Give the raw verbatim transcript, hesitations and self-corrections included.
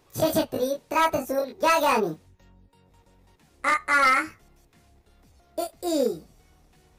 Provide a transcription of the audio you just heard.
Cecetri, Tratesul, Gagani. A A I I